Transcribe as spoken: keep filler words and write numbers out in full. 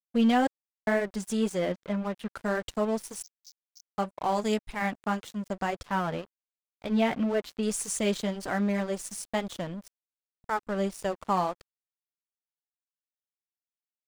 We know there are diseases in which occur total cessation of all the apparent functions of vitality, and yet in which these cessations are merely suspensions, properly so called.